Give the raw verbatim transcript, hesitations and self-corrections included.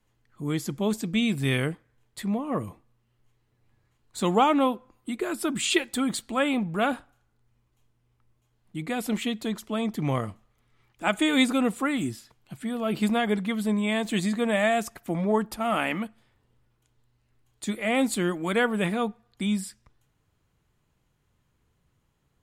who is supposed to be there tomorrow. So, Ronald, you got some shit to explain, bruh. You got some shit to explain tomorrow. I feel he's going to freeze. I feel like he's not going to give us any answers. He's going to ask for more time to answer whatever the hell these